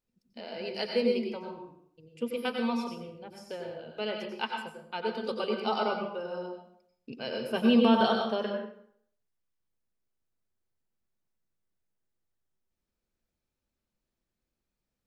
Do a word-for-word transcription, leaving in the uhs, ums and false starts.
آه، يتقدم لك. طب يعني شوفي حد مصري من نفس بلدك، احسن عادات وتقاليد اقرب، آه، فاهمين بعض اكتر.